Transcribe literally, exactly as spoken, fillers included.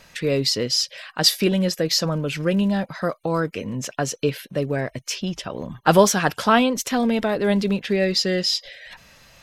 endometriosis as feeling as though someone was wringing out her organs as if they were a tea towel. I've also had clients tell me about their endometriosis.